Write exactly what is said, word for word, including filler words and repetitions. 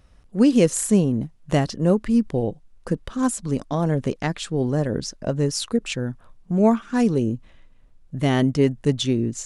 We have seen that no people could possibly honor the actual letters of the Scripture more highly than did the Jews.